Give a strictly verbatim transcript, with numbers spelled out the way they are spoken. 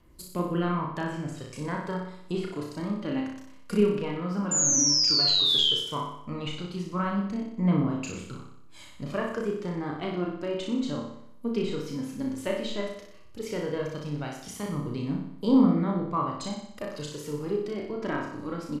по-голяма от тази на светлината и изкуствен интелект. Криогенно замръзване на човешко същество. Нищо от изброените не му е чуждо. В разказите на Едуард Пейдж Мичел, отишъл си на седемдесет и шест през хиляда деветстотин двадесет и седма година, има много повече, както ще се уверите от разговора с